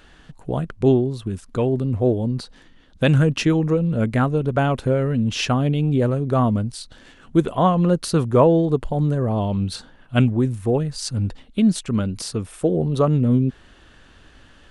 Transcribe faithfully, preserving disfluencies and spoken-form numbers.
white bulls with golden horns. Then her children are gathered about her in shining yellow garments, with armlets of gold upon their arms, and with voice and instruments of forms unknown.